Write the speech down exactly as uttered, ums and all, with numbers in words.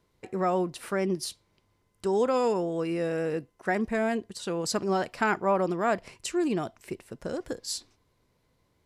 your old friend's daughter or your grandparents or something like that can't ride on the road, it's really not fit for purpose.